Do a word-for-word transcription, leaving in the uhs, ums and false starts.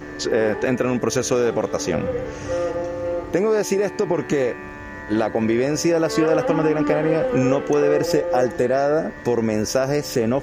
eh, entra en un proceso de deportación. Tengo que decir esto porque la convivencia de la ciudad de Las Palmas de Gran Canaria no puede verse alterada por mensajes xenófobos